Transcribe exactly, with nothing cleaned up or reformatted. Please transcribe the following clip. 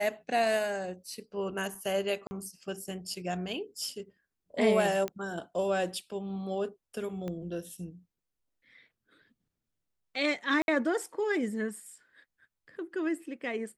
é pra, tipo, na série é como se fosse antigamente? Ou É. é uma, ou é tipo um outro mundo, assim? É, ai, é duas coisas. Como que eu vou explicar isso?